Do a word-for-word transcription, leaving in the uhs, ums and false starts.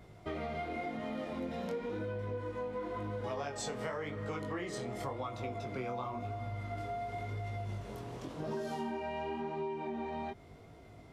Well, that's a very good reason for wanting to be alone.